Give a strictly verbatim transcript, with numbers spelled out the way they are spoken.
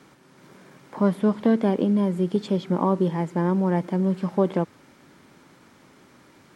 پاسخ داد: در این نزدیکی چشمه آبی هست و من مرتب نوک خود را